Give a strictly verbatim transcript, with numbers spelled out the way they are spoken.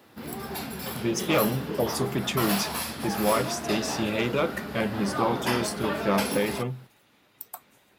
This film also featured his wife Stacy Haiduk and his daughter Sophia Clayton.